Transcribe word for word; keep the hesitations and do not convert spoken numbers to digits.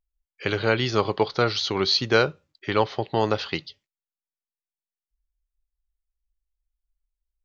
Elle réalise un reportage sur le sida et l'enfantement en Afrique.